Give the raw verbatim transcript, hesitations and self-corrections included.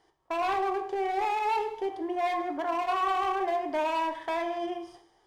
Patikėkit, mieli broliai, dar šiais